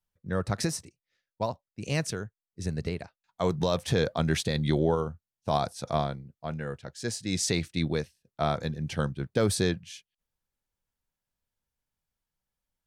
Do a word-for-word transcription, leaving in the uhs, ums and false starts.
neurotoxicity? Well, the answer is in the data. I would love to understand your thoughts on, on neurotoxicity, safety with, uh, in, in terms of dosage.